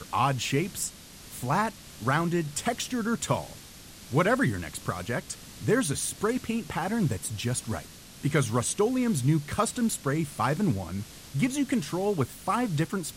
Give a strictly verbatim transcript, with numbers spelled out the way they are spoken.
Odd shapes? Flat, rounded, textured, or tall? Whatever your next project, there's a spray paint pattern that's just right. Because Rust-Oleum's new Custom Spray five in one gives you control with five different